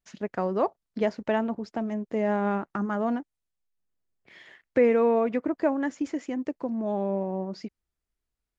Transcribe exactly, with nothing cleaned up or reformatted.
recaudó, ya superando justamente a, a Madonna. Pero yo creo que aún así se siente como si